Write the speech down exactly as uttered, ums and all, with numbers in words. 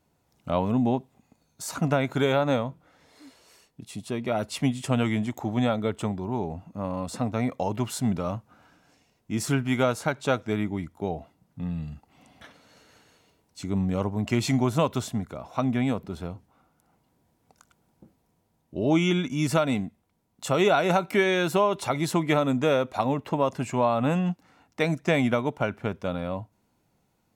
아, 오늘은 뭐 상당히 그래야 하네요. 진짜 이게 아침인지 저녁인지 구분이 안 갈 정도로 어, 상당히 어둡습니다. 이슬비가 살짝 내리고 있고 음, 지금 여러분 계신 곳은 어떻습니까? 환경이 어떠세요? 오일이사 님, 저희 아이 학교에서 자기소개하는데 방울토마토 좋아하는 땡땡이라고 발표했다네요.